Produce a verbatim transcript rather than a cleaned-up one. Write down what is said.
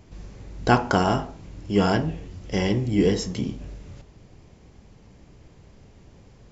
Taka Yuan and U S D